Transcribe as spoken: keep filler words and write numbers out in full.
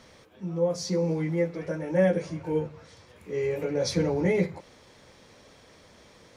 no hacía un movimiento tan enérgico eh, en relación a UNESCO.